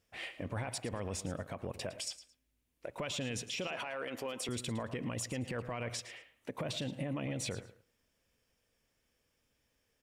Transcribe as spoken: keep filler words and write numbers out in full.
and perhaps give our listener a couple of tips. The question is, should I hire influencers to market my skincare products? The question and my answer.